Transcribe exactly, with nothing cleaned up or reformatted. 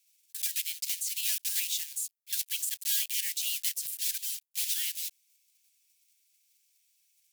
Low-carbon-intensity operations, helping supply energy that's affordable, reliable.